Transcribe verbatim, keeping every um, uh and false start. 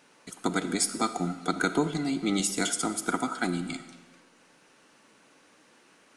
по борьбе с табаком, подготовленный Министерством здравоохранения.